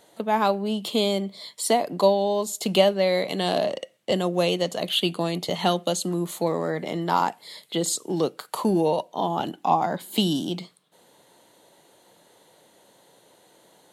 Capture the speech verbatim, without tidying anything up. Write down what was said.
about how we can set goals together in a in a way that's actually going to help us move forward and not just look cool on our feed.